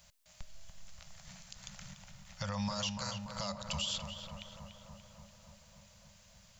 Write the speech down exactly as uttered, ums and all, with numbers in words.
Ромашка кактус.